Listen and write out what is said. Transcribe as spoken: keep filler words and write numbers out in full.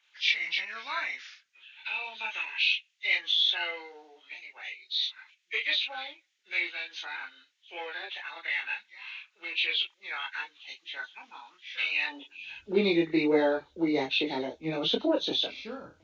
changing your life. Oh my gosh, in so many ways. Biggest way, moving from Florida to Alabama, which is, you know, I'm taking care of my mom, and we needed to be where we actually had a, you know, a support system. Sure.